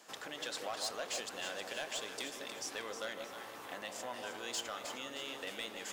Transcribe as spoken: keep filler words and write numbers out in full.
couldn't just watch the lectures now, they could actually do things. They were learning, and they formed a really strong community, they made new